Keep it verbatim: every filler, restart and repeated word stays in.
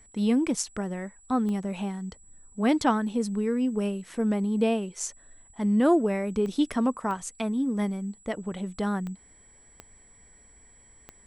The youngest brother, on the other hand, went on his weary way for many days, and nowhere did he come across any linen that would have done.